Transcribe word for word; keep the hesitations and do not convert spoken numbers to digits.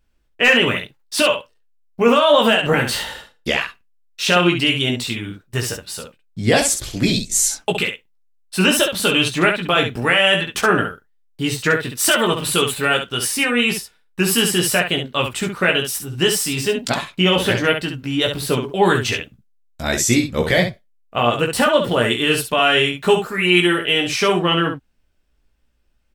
Anyway, so with all of that, Brent. Yeah. Shall we dig into this episode? Yes, please. Okay. So this episode is directed by Brad Turner. He's directed several episodes throughout the series. This is his second of two credits this season. Ah, he also okay. directed the episode Origin. I see. Okay. Uh, the teleplay is by co-creator and showrunner